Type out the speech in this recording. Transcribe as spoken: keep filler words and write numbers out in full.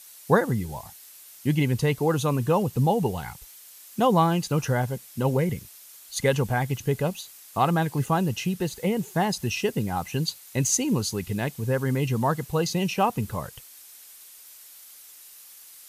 wherever you are. You can even take orders on the go with the mobile app. No lines, no traffic, no waiting. Schedule package pickups, automatically find the cheapest and fastest shipping options, and seamlessly connect with every major marketplace and shopping cart.